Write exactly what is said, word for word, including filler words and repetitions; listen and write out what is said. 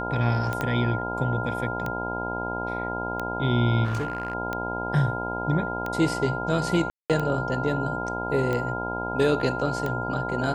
para hacer ahí el combo perfecto. Y... Dime. Sí, sí. No, sí, te entiendo, te entiendo. Eh, veo que entonces, más que nada,